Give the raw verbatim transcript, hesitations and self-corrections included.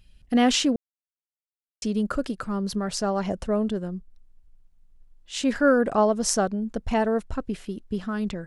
and as she was eating cookie crumbs Marcella had thrown to them, she heard all of a sudden the patter of puppy feet behind her.